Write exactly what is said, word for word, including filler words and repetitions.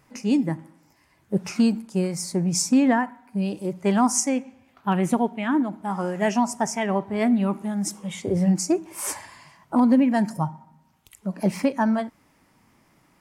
Euclide. Euclide qui est celui-ci, là, qui a été lancé par les Européens, donc par euh, l'Agence spatiale européenne, European Space Agency, en deux mille vingt-trois. Donc elle fait un